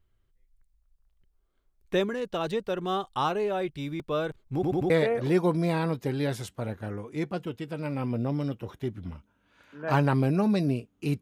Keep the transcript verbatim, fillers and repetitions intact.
તેમણે તાજેતરમાં RAI TV પર Ε, λίγο μία άνω τελεία σας παρακαλώ. Είπατε ότι ήταν αναμενόμενο το χτύπημα. Ναι. Αναμενόμενη